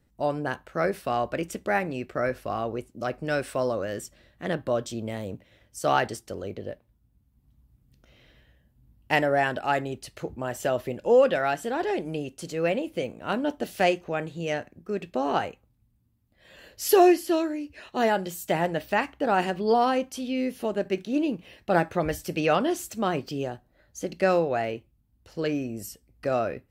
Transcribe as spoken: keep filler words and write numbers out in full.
on that profile, but it's a brand new profile with like no followers and a bodgy name. So I just deleted it. And around, I need to put myself in order, I said, I don't need to do anything. I'm not the fake one here. Goodbye. So sorry. I understand the fact that I have lied to you for the beginning, but I promise to be honest, my dear. I said, go away. Please go.